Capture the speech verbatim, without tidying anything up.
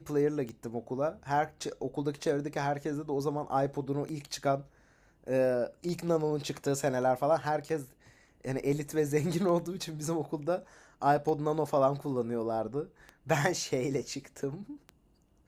player'la gittim okula. Her okuldaki çevredeki herkeste de o zaman iPod'un o ilk çıkan e, ilk Nano'nun çıktığı seneler falan, herkes yani elit ve zengin olduğu için bizim okulda iPod Nano falan kullanıyorlardı. Ben şeyle çıktım.